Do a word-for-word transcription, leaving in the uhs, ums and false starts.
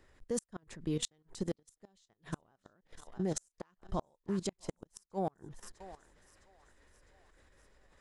This contribution to the discussion, however, Miss Stackpole rejected with scorn.